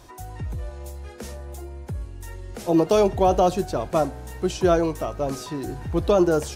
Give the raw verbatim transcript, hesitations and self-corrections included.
我们都用刮刀去搅拌，不需要用打蛋器，不断的